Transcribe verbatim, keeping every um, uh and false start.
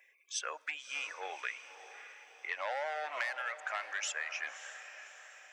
So be ye holy in all manner of conversation,